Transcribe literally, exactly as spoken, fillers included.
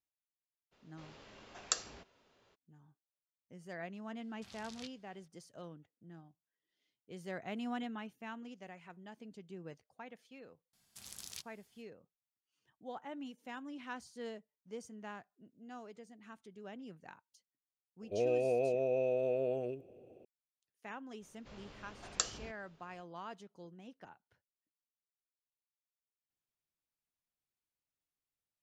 No. No. Is there anyone in my family that is disowned? No. Is there anyone in my family that I have nothing to do with? Quite a few. Quite a few. Well, Emmy, family has to this and that. No, it doesn't have to do any of that. We choose to. Family simply has to share biological makeup.